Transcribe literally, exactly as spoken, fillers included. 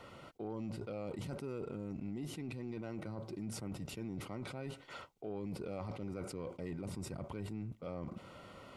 Und äh, ich hatte äh, ein Mädchen kennengelernt gehabt in Saint-Étienne in Frankreich und äh, habe dann gesagt so, ey, lass uns hier abbrechen. Äh,